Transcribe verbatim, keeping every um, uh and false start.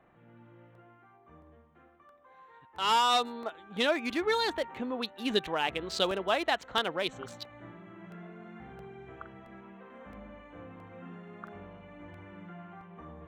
Um, you know, you do realize that Kamui is a dragon, so in a way that's kind of racist.